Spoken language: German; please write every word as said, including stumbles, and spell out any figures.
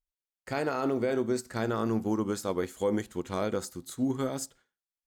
Keine Ahnung, wer du bist, keine Ahnung, wo du bist, aber ich freue mich total, dass du zuhörst